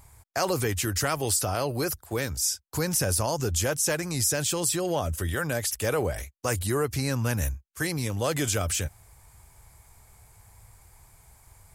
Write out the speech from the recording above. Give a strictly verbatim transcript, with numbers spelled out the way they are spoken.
Elevate your travel style with Quince. Quince has all the jet-setting essentials you'll want for your next getaway, like European linen, premium luggage option.